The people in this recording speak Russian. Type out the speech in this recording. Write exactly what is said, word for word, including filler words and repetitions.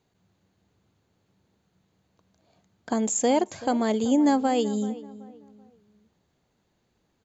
концерт хамали наваи